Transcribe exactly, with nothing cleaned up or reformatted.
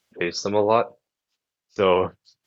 face them a lot. So